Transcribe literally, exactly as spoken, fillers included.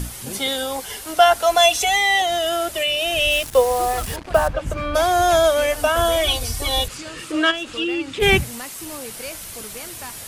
two, buckle my shoe, three, four, buckle some more, five, six, Nike kick.